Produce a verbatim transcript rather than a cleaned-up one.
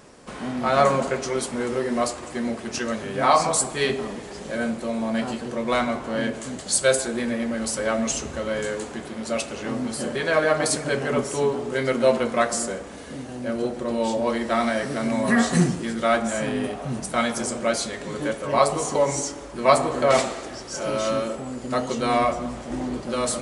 A naravno pričali smo i o drugim aspektima uključivanja javnosti, eventualno nekih problema koje sve sredine imaju sa javnošću kada je u pitanju zaštita životne sredine, ali ja mislim da je Pirot tu primjer dobre prakse. Evo upravo ovih dana je krenula izgradnja i stanice za praćenje kvaliteta vazduha, tako da smo